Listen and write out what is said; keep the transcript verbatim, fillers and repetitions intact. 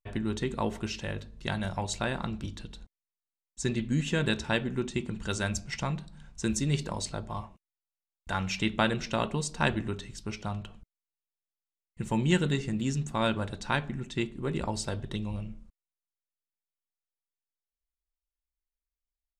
Bibliothek aufgestellt, die eine Ausleihe anbietet. Sind die Bücher der Teilbibliothek im Präsenzbestand, sind sie nicht ausleihbar. Dann steht bei dem Status Teilbibliotheksbestand. Informiere dich in diesem Fall bei der Teilbibliothek über die Ausleihbedingungen.